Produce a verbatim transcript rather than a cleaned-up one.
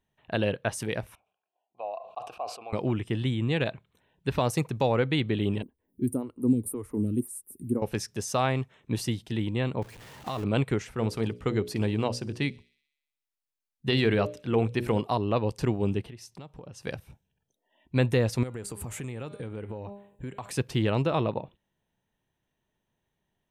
eller S V F, var att det fanns så många olika linjer där. Det fanns inte bara bibellinjen, utan de också journalist, grafisk design, musiklinjen och allmän kurs för de som ville plugga upp sina gymnasiebetyg. Det gör ju att långt ifrån alla var troende kristna på S V F. Men det som jag blev så fascinerad över var hur accepterande alla var.